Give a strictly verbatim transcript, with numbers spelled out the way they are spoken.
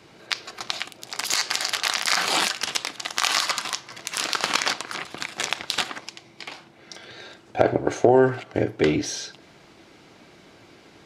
Pack number four, we have base,